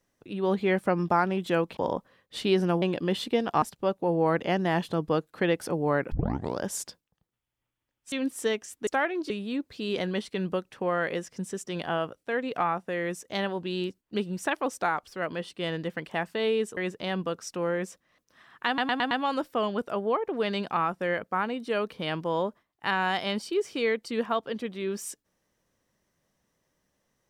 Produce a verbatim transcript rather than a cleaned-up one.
You will hear from Bonnie Jo Campbell. She is an award Michigan Aust Book Award and National Book Critics Award finalist. June sixth, the starting U P and Michigan book tour is consisting of thirty authors, and it will be making several stops throughout Michigan in different cafes and bookstores. I'm, I'm, I'm on the phone with award-winning author Bonnie Jo Campbell, uh, and she's here to help introduce